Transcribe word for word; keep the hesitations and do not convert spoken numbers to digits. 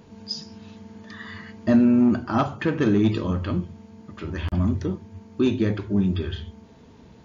And after the late autumn, after the Hemanta, we get winter.